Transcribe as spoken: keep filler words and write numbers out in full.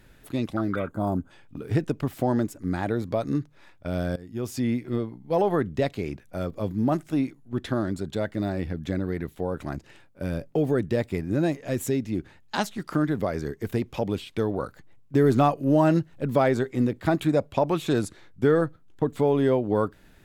wolfgang klein dot com. Hit the Performance Matters button. Uh, you'll see uh, well over a decade of, of monthly returns that Jack and I have generated for our clients. Uh, over a decade. And then I, I say to you, ask your current advisor if they publish their work. There is not one advisor in the country that publishes their portfolio work.